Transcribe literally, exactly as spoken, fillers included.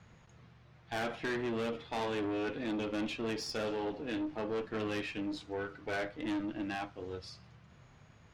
After he left Hollywood and eventually settled in public relations work back in Annapolis.